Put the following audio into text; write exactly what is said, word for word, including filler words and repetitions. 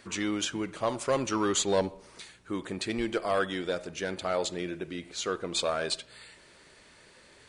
Jews who had come from Jerusalem who continued to argue that the Gentiles needed to be circumcised.